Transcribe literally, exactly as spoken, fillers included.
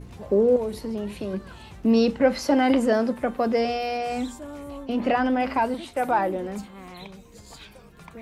cursos, enfim, me profissionalizando para poder entrar no mercado de trabalho, né?